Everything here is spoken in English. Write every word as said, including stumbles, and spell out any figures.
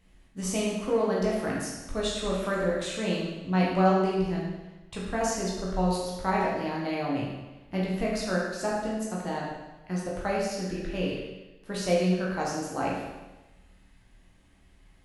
The same cruel indifference, pushed to a further extreme, might well lead him to press his proposals privately on Naomi, and to fix her acceptance of them as the price to be paid for saving her cousin's life.